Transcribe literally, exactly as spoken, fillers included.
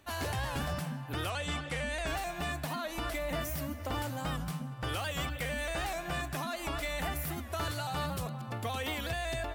लइके में धई के सुतला लइके में धई के सुतला कइले